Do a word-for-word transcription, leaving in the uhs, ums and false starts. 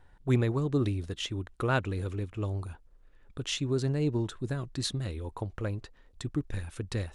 We may well believe that she would gladly have lived longer, but she was enabled, without dismay or complaint, to prepare for death.